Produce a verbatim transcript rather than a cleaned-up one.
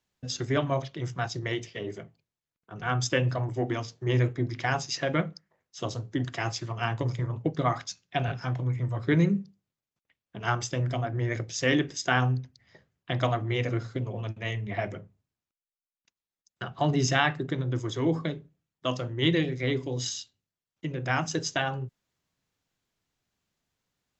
zoveel mogelijk informatie mee te geven. Een aanbesteding kan bijvoorbeeld meerdere publicaties hebben, zoals een publicatie van aankondiging van opdracht en een aankondiging van gunning. Een aanbesteding kan uit meerdere percelen bestaan en kan ook meerdere gegunde ondernemingen hebben. Nou, al die zaken kunnen ervoor zorgen dat er meerdere regels in de dataset staan